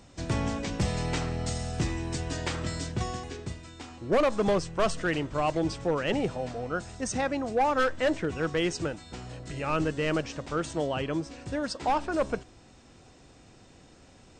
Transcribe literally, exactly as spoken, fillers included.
One of the most frustrating problems for any homeowner is having water enter their basement. Beyond the damage to personal items, there is often a potential